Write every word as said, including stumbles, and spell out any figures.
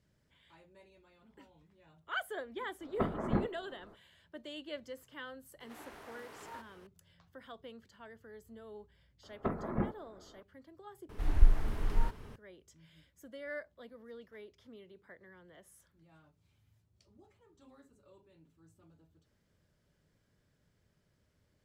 I have many in my own home, yeah. Awesome, yeah, so you, so you know them. But they give discounts and support um, for helping photographers know, should I print on metal? Should I print on glossy paper? Great. Mm-hmm. So they're like a really great community partner on this. Yeah. What kind of doors has opened for some of the photographers?